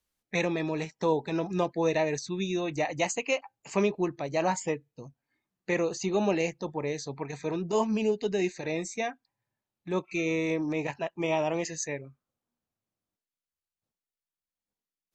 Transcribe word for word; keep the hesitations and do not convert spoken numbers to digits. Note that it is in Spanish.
pero me molestó que no, no poder haber subido. Ya, ya sé que fue mi culpa, ya lo acepto, pero sigo molesto por eso, porque fueron dos minutos de diferencia lo que me, gana- me ganaron ese cero.